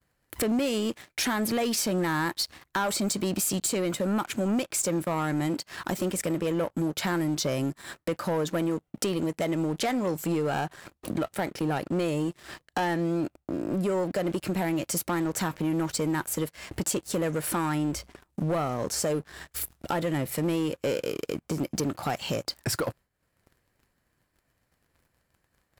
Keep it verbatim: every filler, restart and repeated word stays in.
for me, translating that out into B B C Two into a much more mixed environment, I think is going to be a lot more challenging, because when you're dealing with then a more general viewer, frankly like me, um, you're going to be comparing it to Spinal Tap and you're not in that sort of particular refined world. So I don't know, for me it, it, didn't, it didn't quite hit. It's got a